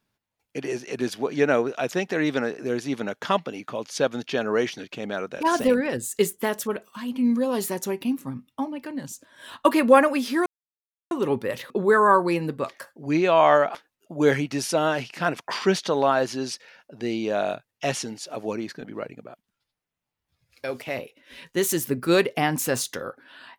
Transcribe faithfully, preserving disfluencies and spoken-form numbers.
It is. It is what you know. I think there even a, there's even a company called Seventh Generation that came out of that. Yeah, same. There is. Is that's what I didn't realize. That's what it came from. Oh my goodness. Okay, why don't we hear a little bit? Where are we in the book? We are where he design. He kind of crystallizes the uh, essence of what he's going to be writing about. Okay, this is The Good Ancestor.